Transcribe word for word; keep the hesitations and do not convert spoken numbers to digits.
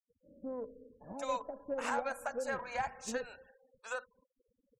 to have a, such a reaction to the